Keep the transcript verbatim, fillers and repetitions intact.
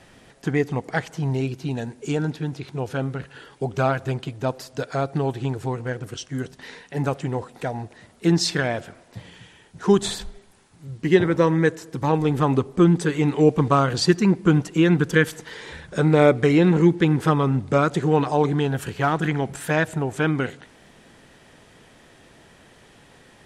te weten op achttien, negentien en eenentwintig november. Ook daar denk ik dat de uitnodigingen voor werden verstuurd en dat u nog kan inschrijven. Goed, beginnen we dan met de behandeling van de punten in openbare zitting. Punt één betreft een uh, bijeenroeping van een buitengewone algemene vergadering op vijf november